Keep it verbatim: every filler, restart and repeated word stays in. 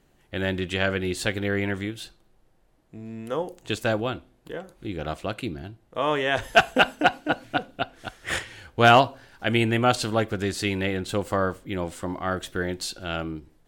And then did you have any secondary interviews? No. Just that one? Yeah. You got off lucky, man. Oh, yeah. Well, I mean, they must have liked what they've seen, Nate. And so far, you know, from our experience, um,